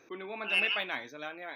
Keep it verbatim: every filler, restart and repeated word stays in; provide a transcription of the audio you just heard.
คุณนึกว่ามันจะไม่ไปไหนซะแล้วเนี่ย